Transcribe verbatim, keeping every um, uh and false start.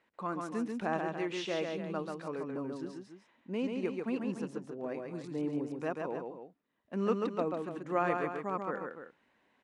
Constance patted their shaggy mouse-colored noses, made the acquaintance of the boy, whose name was Beppo, and looked about for the driver proper.